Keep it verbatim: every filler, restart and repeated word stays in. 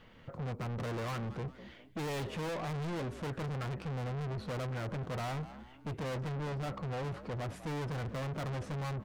como tan relevante, y de hecho a mí él fue el personaje que menos me gustó de la primera temporada, y todo el tiempo estaba como, uff, qué fastidio tener que aguantarme ese man